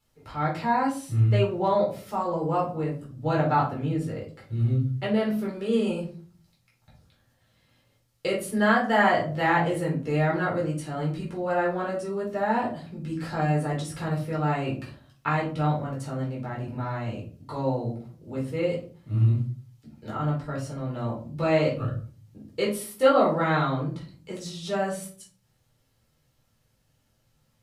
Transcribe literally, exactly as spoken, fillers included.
podcasts, mm-hmm. they won't follow up with what about the music. Mm-hmm. And then for me, it's not that that isn't there. I'm not really telling people what I want to do with that because I just kind of feel like I don't want to tell anybody my goal with it mm-hmm. on a personal note. But right. it's still around. It's just